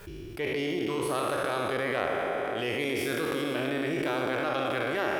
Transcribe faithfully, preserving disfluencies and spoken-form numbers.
کہ ٹیم دو سال تک کام کرے گا، لیکن اس نے تو تین مہینے میں ہی کام کرنا بند کر دیا.